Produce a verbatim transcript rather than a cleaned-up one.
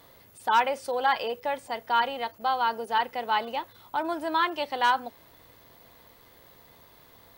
साढ़े सोलह एकड़ सरकारी रकबा वागुजार करवा लिया और मुलजिमान के खिलाफ